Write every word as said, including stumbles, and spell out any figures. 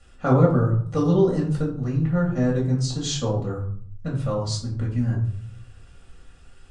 However, the little infant leaned her head against his shoulder and fell asleep again.